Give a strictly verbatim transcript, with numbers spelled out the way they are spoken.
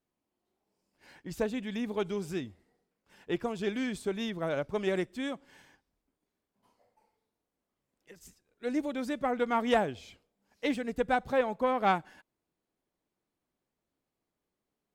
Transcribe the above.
Il s'agit du livre d'Osée. Et quand j'ai lu ce livre à la première lecture, le livre d'Osée parle de mariage. Et je n'étais pas prêt encore à,